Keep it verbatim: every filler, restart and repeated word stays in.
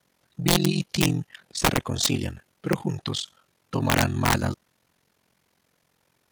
Billy y Tim se reconcilian, pero juntos tomarán malas